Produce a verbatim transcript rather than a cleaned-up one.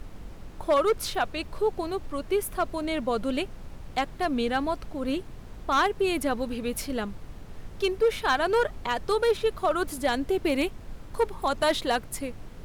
খরচ সাপেক্ষ কোনো প্রতিস্থাপনের বদলে একটা মেরামত করেই পার পেয়ে যাব ভেবেছিলাম, কিন্তু সারানোর এত বেশি খরচ জানতে পেরে খুব হতাশ লাগছে।